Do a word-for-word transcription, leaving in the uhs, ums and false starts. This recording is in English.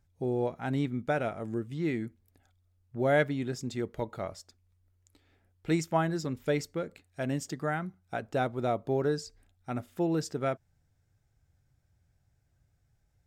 or, and even better, a review wherever you listen to your podcast. Please find us on Facebook and Instagram at Dad Without Borders, and a full list of our